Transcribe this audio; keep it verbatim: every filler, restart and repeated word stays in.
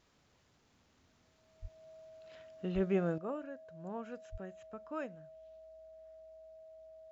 любимый город может спать спокойно